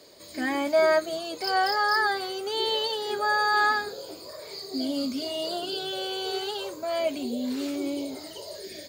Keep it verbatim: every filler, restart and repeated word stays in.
കനവിതളായി നീവാ നിധി മടിയിൽ